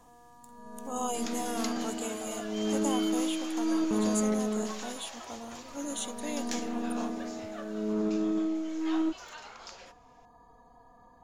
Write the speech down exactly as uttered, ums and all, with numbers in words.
وای نه با گریه. پدر خواهش میکنم اجازه نده، خواهش میکنم داداشی تو یه کاری بکن.